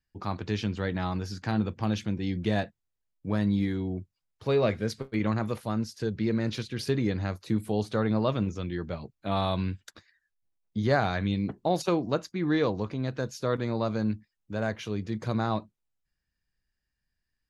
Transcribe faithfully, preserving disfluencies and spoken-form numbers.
competitions right now, and this is kind of the punishment that you get when you play like this, but you don't have the funds to be a Manchester City and have two full starting elevens under your belt. Um, yeah, I mean, also, let's be real. Looking at that starting eleven that actually did come out,